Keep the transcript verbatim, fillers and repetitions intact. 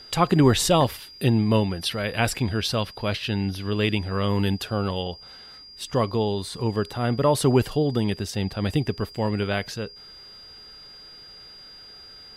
talking to herself in moments, right? Asking herself questions, relating her own internal struggles over time, but also withholding at the same time. I think the performative accent